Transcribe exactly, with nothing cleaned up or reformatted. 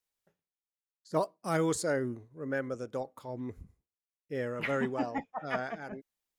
So, I also remember the dot-com era very well, uh, and